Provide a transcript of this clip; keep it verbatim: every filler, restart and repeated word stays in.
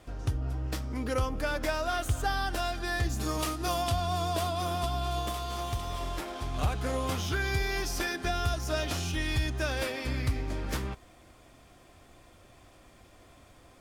Громко голоса на весь дурной, окружи себя защитой.